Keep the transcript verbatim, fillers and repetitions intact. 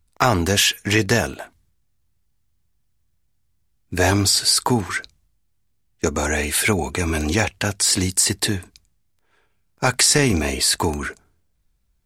Anders Rydell. Vems skor? Jag börjar i fråga, men hjärtat slits itu. Ack, säg mig, skor,